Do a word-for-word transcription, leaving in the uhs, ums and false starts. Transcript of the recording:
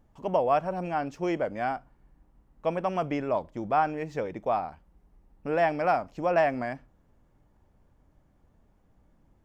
เขาก็บอกว่าถ้าทำงานช่วยแบบนี้ก็ไม่ต้องมาบินหรอกอยู่บ้านเฉยๆดีกว่ามันแรงไหมล่ะคิดว่าแรงไหม